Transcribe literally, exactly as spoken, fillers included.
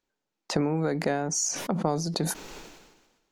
To move a gas, a positive